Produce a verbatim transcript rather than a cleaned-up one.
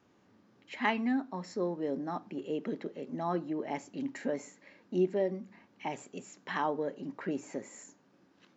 China also will not be able to ignore U S interests even as its power increases